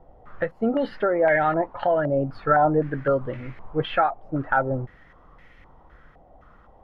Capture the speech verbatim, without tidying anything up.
A single-story Ionic colonnade surrounded the building, with shops and taverns.